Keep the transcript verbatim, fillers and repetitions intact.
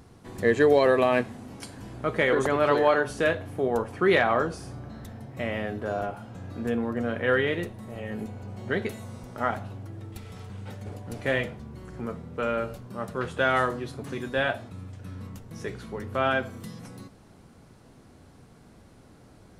Here's your water line. Okay, Crystal we're gonna let clear. our water set for three hours, and, uh, and then we're gonna aerate it and drink it. All right. Okay, come up uh, our first hour. We just completed that. six forty-five.